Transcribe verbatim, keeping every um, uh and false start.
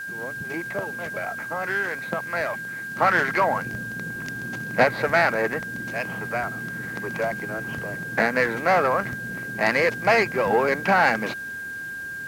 Well, he told me about Hunter and something else. Hunter's going. That's Savannah, isn't it? That's Savannah, which I can understand. And there's another one, and it may go in time. It's